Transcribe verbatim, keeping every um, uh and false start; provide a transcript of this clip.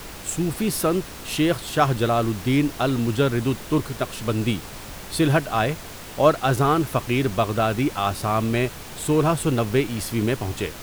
सूफ़ी संत शेख शाह जलालुद्दीन अल मुजर्रिदुत तुर्क नक्शबंदी सिलहट आए और अज़ान फ़कीर बगदादी आसाम में सोलह सौ नब्बे ईस्वी में पहुँचे।